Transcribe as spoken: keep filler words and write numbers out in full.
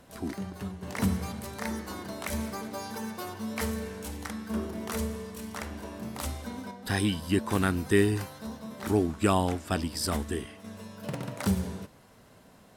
土。تهیه کننده رویا ولیزاده.